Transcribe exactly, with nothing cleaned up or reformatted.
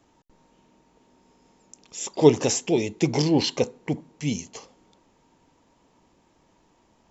сколько стоит игрушка тупит